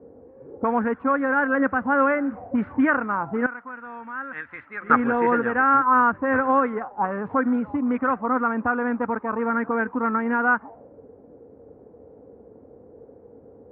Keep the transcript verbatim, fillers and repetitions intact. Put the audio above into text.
como se echó a llorar el año pasado en Cistierna, si no recuerdo mal, en Cistierna, y pues, lo sí, volverá señor. a hacer hoy. Soy sin micrófonos, lamentablemente, porque arriba no hay cobertura, no hay nada.